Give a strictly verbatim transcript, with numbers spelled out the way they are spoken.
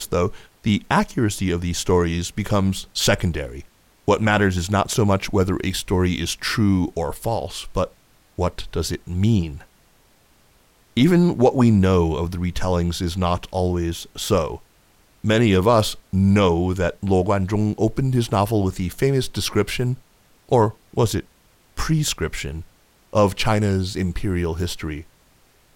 though, the accuracy of these stories becomes secondary. What matters is not so much whether a story is true or false, but what does it mean? Even what we know of the retellings is not always so. Many of us know that Luo Guanzhong opened his novel with the famous description, or was it prescription, of China's imperial history.